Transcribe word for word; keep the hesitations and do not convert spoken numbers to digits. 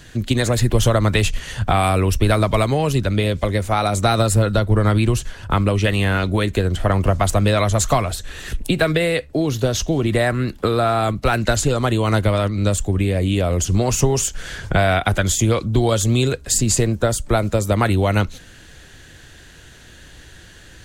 Quina és la situació ara mateix a l'Hospital de Palamós i també pel que fa a les dades de coronavirus amb l'Eugènia Güell, que ens farà un repàs també de les escoles. I també us descobrirem la plantació de marihuana que van descobrir ahir els Mossos. Eh, atenció, dues mil sis-centes plantes de marihuana